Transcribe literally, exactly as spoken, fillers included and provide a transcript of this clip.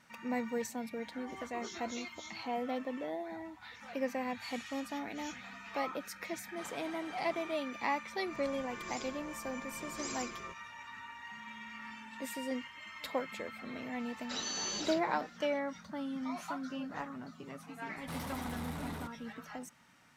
my voice sounds weird to me because I have head because I have headphones on right now. But it's Christmas and I'm editing. I actually really like editing, so this isn't like this isn't torture for me or anything like that. They're out there playing some game. I don't know if you guys can see it. I just don't want to move my body because